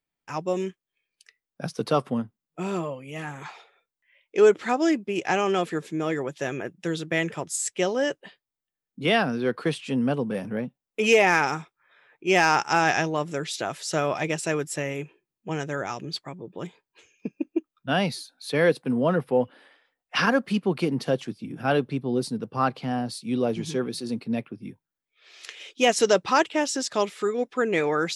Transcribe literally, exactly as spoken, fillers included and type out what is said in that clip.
album. That's the tough one. Oh, yeah. It would probably be, I don't know if you're familiar with them. There's a band called Skillet. Yeah, they're a Christian metal band, right? Yeah. Yeah, I, I love their stuff. So I guess I would say one of their albums probably. Nice. Sarah, it's been wonderful. How do people get in touch with you? How do people listen to the podcast, utilize your mm-hmm. services, and connect with you? Yeah, so the podcast is called Frugalpreneurs.